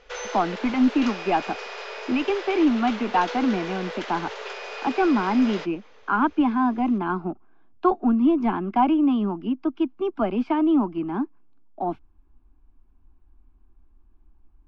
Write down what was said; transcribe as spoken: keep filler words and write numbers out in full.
Confidence ही रुक गया था, लेकिन फिर हिम्मत जुटाकर मैंने उनसे कहा, अच्छा मान लीजिए आप यहाँ अगर ना हो तो उन्हें जानकारी नहीं होगी तो कितनी परेशानी होगी ना।